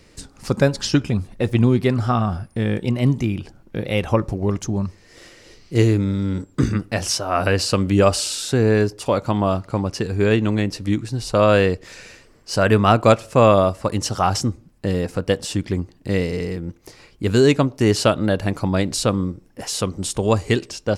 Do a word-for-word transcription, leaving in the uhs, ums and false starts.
for dansk cykling, at vi nu igen har øh, en andel af et hold på World Touren? Øhm, altså, som vi også øh, tror jeg kommer, kommer til at høre i nogle af interviewsene, så, øh, så er det jo meget godt for, for interessen øh, for dansk cykling. Øh, jeg ved ikke, om det er sådan, at han kommer ind som, som den store helt, der,